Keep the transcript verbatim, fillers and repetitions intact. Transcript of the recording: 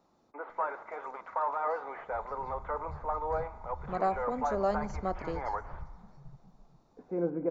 Марафон желаний смотреть.